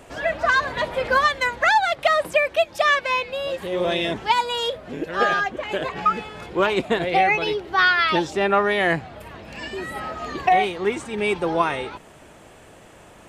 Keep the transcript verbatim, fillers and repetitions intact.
You're tall enough to go on the roller coaster. Good job, Andy. Okay, William. Willie. Oh, William. Right here, buddy. Can stand over here. Hey, at least he made the white.